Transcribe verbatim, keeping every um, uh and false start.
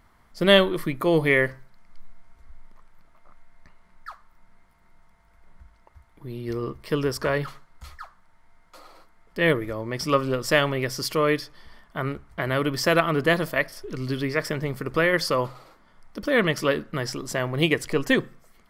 So now if we go here, we'll kill this guy. There we go. It makes a lovely little sound when he gets destroyed. And and now that we set it on the death effect, it'll do the exact same thing for the player. So the player makes a nice little sound when he gets killed too.